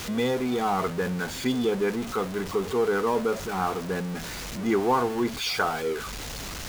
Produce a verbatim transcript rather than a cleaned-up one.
Mary Arden, figlia del ricco agricoltore Robert Arden di Warwickshire.